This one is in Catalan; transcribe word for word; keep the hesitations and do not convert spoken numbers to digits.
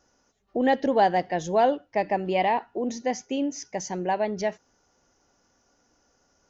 Una trobada casual que canviarà uns destins que semblaven ja fets.